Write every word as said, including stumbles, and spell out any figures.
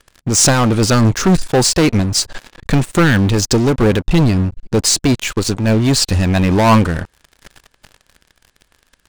The sound of his own truthful statements confirmed his deliberate opinion that speech was of no use to him any longer.